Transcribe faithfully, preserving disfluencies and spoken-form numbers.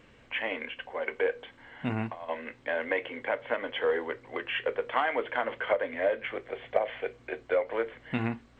changed quite a bit. Mm-hmm. um, and making Pet Sematary, which, which at the time was kind of cutting edge with the stuff that it dealt with, mm-hmm.